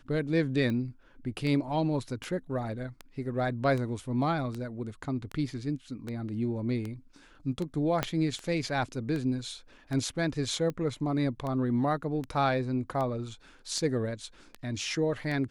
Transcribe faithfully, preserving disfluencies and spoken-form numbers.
Bert lived in, became almost a trick rider. He could ride bicycles for miles that would have come to pieces instantly under you or me, and took to washing his face after business, and spent his surplus money upon remarkable ties and collars, cigarettes, and shorthand